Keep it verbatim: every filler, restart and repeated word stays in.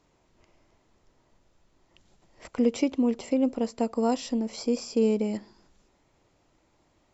включить мультфильм простоквашино все серии